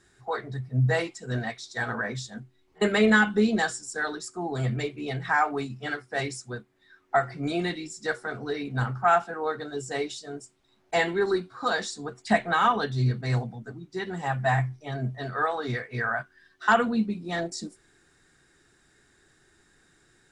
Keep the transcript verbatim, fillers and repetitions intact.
important to convey to the next generation. It may not be necessarily schooling. It may be in how we interface with our communities differently, nonprofit organizations, and really push with technology available that we didn't have back in an earlier era. How do we begin to